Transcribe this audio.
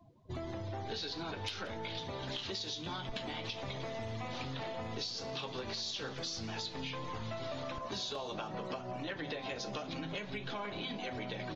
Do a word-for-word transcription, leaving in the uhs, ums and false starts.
This is not a trick. This is not magic. This is a public service message. This is all about the button. Every deck has a button. Every card in every deck